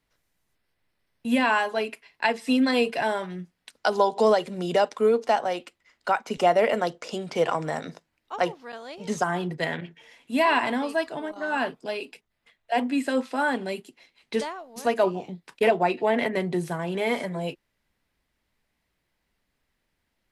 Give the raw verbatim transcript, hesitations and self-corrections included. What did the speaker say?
Yeah, like, I've seen, like, um, a local, like, meetup group that, like, got together and, like, painted on them, Oh, like, really? designed them. That Yeah, and would I was be like, "Oh my cool. god," like, that'd be so fun, like, just That would like a be. w get a white one and then design it and, like